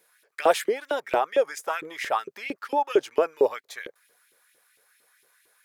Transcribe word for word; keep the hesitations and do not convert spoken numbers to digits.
કાશ્મીરના ગ્રામ્ય વિસ્તારની શાંતિ ખૂબ જ મનમોહક છે.